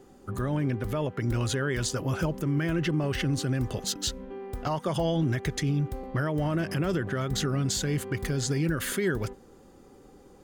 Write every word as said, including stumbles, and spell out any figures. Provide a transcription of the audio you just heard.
for growing and developing those areas that will help them manage emotions and impulses. Alcohol, nicotine, marijuana, and other drugs are unsafe because they interfere with